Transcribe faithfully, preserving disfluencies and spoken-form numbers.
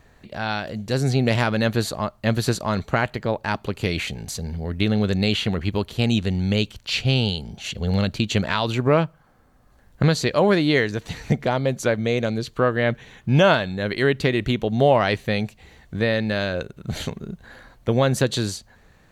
Uh, it doesn't seem to have an emphasis on, emphasis on practical applications. And we're dealing with a nation where people can't even make change. And we want to teach them algebra. I'm going to say, over the years, the, the comments I've made on this program, none have irritated people more, I think, than uh, the ones such as